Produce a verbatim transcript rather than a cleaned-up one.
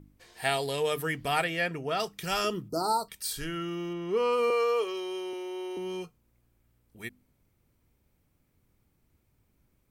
Hello, everybody, and welcome back to... We...